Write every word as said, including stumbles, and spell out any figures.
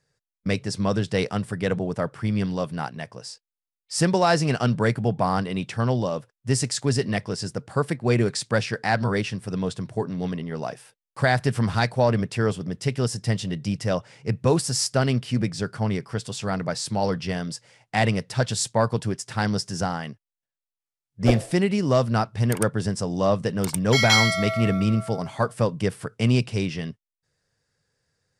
make this Mother's Day unforgettable with our premium love knot necklace. Symbolizing an unbreakable bond and eternal love, this exquisite necklace is the perfect way to express your admiration for the most important woman in your life. Crafted from high-quality materials with meticulous attention to detail, it boasts a stunning cubic zirconia crystal surrounded by smaller gems, adding a touch of sparkle to its timeless design. The Infinity Love Knot pendant represents a love that knows no bounds, making it a meaningful and heartfelt gift for any occasion.